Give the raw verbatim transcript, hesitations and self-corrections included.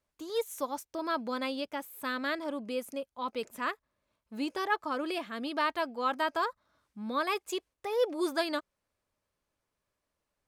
ती सस्तोमा बनाइएका सामानहरू बेच्ने अपेक्षा वितरकहरूले हामीबाट गर्दा त मलाई चित्तै बुझ्दैन।